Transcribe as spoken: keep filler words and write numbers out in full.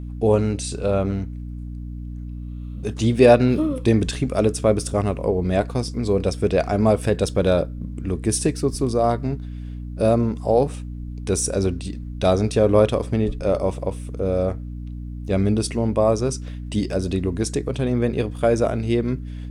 Und ähm, die werden den Betrieb alle zweihundert bis dreihundert Euro mehr kosten. So, und das wird ja einmal, fällt das bei der Logistik sozusagen ähm, auf. Das, also die, da sind ja Leute auf, Mini, äh, auf, auf äh, ja, Mindestlohnbasis. Die, also die Logistikunternehmen werden ihre Preise anheben.